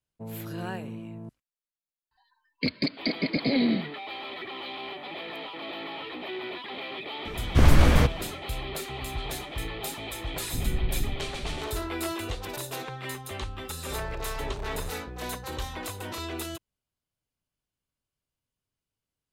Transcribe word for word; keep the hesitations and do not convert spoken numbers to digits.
Frei.